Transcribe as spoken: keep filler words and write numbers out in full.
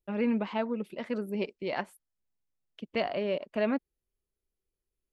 شهرين بحاول وفي الاخر زهقت، يأست. كتا... آه، كلمات